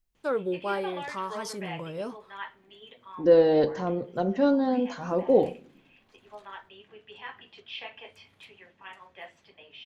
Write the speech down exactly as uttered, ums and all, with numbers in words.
디지털 모바일 다 하시는 거예요? 네, 남, 남편은 다 하고